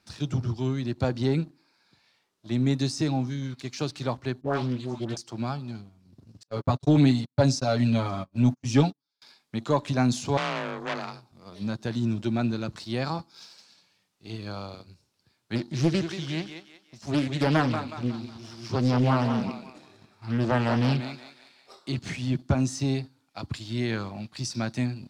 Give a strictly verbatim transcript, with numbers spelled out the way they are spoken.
très douloureux, il n'est pas bien. Les médecins ont vu quelque chose qui ne leur plaît pas au niveau de l'estomac, une, ils ne savent pas trop, mais ils pensent à une, une occlusion. Mais quoi qu'il en soit, euh, voilà, Nathalie nous demande de la prière. Et euh, mais je vais prier. Vous pouvez évidemment vous joindre à moi en levant la main. Et puis pensez à prier, on prie ce matin